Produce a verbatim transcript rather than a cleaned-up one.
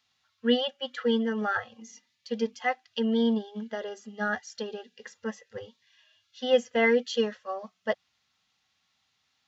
Read between the lines to detect a meaning that is not stated explicitly. He is very cheerful, but